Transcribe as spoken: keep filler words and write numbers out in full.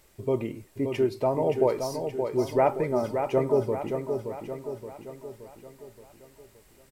Boogie features Donald Boyce, who is rapping on Jungle Boogie.